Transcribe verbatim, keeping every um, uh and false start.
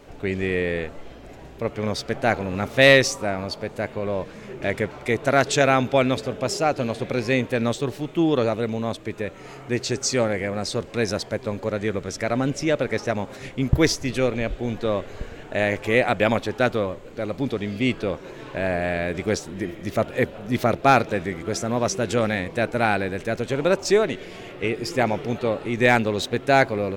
quindi proprio uno spettacolo, una festa, uno spettacolo eh, che, che traccerà un po' il nostro passato, il nostro presente e il nostro futuro. Avremo un ospite d'eccezione che è una sorpresa, aspetto ancora a dirlo, per Scaramanzia, perché stiamo in questi giorni appunto eh, che abbiamo accettato per l'appunto l'invito eh, di, quest, di, di, far, eh, di far parte di questa nuova stagione teatrale del Teatro Celebrazioni, e stiamo appunto ideando lo spettacolo.